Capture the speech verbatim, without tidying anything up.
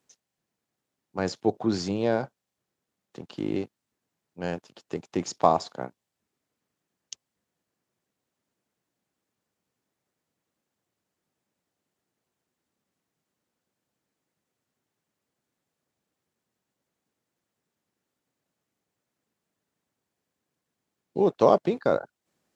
Mas, pô, cozinha tem que, né, tem que, tem que ter espaço, cara. Pô, top, hein, cara?